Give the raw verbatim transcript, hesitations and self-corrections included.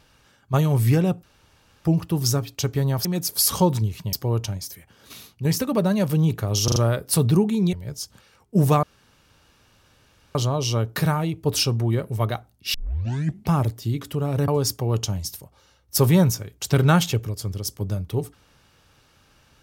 mają wiele punktów zaczepienia w Niemiec wschodnich nie, w społeczeństwie. No i z tego badania wynika, że co drugi Niemiec uważa, że kraj potrzebuje, uwaga, partii, która reprezentuje społeczeństwo. Co więcej, czternaście procent respondentów